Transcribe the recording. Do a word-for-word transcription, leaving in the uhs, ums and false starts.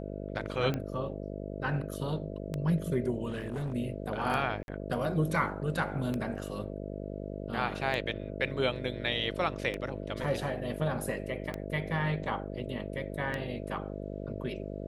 ดันเคิร์กดันเคิร์กไม่เคยดูเลยเรื่องนี้แต่ว่าแต่ว่ารู้จักรู้จักเมืองดันเคิร์กอ่าใช่เป็นเป็นเมืองหนึ่งในฝรั่งเศสป่ะผมจำไม่ได้ใช่ใช่ในฝรั่งเศสใกล้ใกล้ใกล้กับไอเนี่ยใกล้ๆกับอังกฤษ